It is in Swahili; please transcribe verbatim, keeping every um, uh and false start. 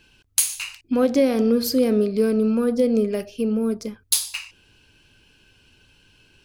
Moja ya nusu ya milioni moja ni laki moja.